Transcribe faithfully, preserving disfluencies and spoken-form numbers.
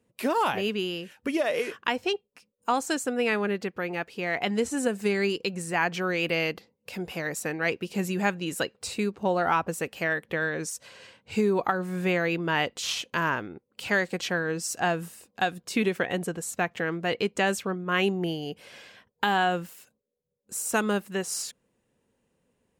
God. Maybe. But yeah. It, I think also something I wanted to bring up here, and this is a very exaggerated comparison, right? Because you have these like two polar opposite characters who are very much um, caricatures of of two different ends of the spectrum. But it does remind me of some of this